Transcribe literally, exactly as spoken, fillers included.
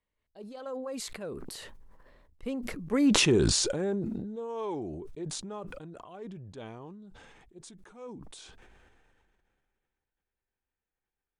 A yellow waistcoat, pink breeches, and no, it's not an eiderdown, it's a coat.